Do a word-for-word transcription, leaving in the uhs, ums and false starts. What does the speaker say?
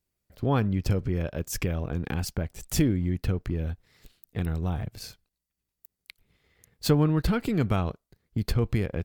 one, utopia at scale, and aspect two, utopia in our lives. So when we're talking about utopia at